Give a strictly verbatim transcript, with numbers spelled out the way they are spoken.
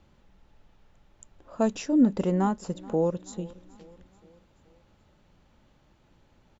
хочу на тринадцать порций